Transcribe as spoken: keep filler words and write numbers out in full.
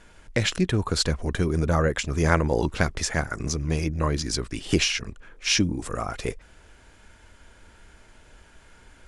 Ashley took a step or two in the direction of the animal, who clapped his hands and made noises of the hish and shoo variety.